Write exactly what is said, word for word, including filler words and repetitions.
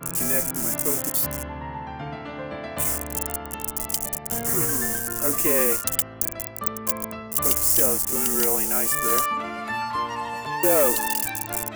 connect my focus. Okay. Focus cell is doing really nice there. So,